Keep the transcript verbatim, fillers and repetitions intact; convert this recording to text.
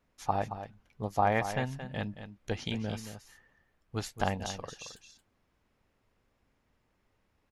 five. Leviathan and Behemoth with dinosaurs.